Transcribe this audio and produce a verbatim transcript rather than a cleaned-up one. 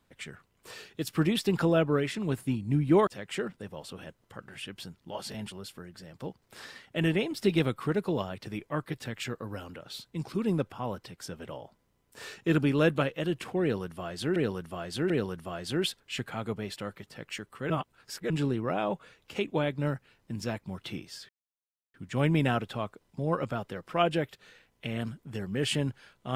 Architecture. It's produced in collaboration with the New York Architecture. They've also had partnerships in Los Angeles, for example. And it aims to give a critical eye to the architecture around us, including the politics of it all. It'll be led by editorial advisor, advisor, advisors, Chicago-based architecture critic Anjali Rao, Kate Wagner, and Zach Mortiz, who join me now to talk more about their project and their mission.